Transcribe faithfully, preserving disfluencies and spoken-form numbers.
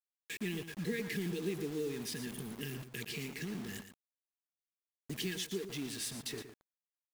You know, Greg, come, but leave the Williamson at home. No, I can't come, then. You can't split Jesus in two.